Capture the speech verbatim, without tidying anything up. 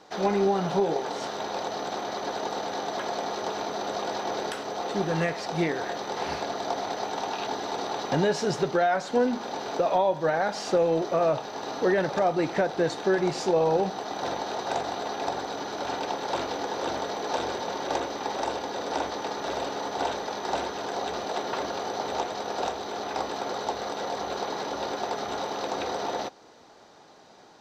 twenty-one holes to the next gear. And this is the brass one, the all brass, so uh, we're going to probably cut this pretty slow.